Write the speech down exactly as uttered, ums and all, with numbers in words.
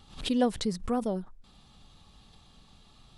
He loved his brother.